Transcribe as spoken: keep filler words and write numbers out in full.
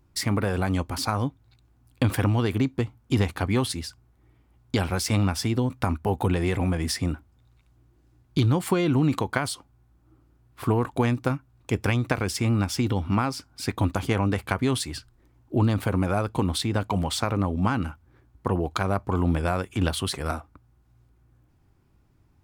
diciembre del año pasado, enfermó de gripe y de escabiosis, y al recién nacido tampoco le dieron medicina. Y no fue el único caso. Flor cuenta que treinta recién nacidos más se contagiaron de escabiosis, una enfermedad conocida como sarna humana, provocada por la humedad y la suciedad.